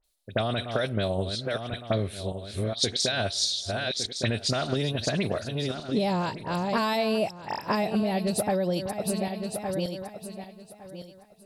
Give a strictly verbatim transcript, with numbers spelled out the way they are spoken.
hedonic treadmills of success, and it's not leading us anywhere. Yeah, I, I, I mean, I just, I relate. I just, I relate.